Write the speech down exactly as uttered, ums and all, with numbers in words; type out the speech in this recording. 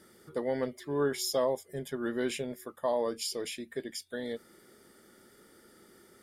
The woman threw herself into revision for college so she could experience